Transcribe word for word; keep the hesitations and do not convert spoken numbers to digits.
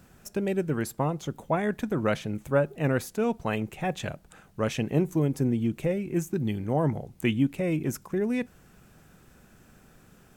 estimated the response required to the Russian threat and are still playing catch-up. Russian influence in the U K is the new normal. The U K is clearly a